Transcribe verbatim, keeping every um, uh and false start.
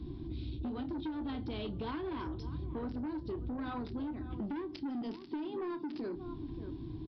He went to jail that day, got out, but was arrested four hours later. That's when the same officer